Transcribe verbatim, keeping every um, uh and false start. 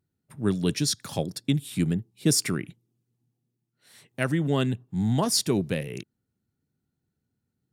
religious cult in human history. Everyone must obey.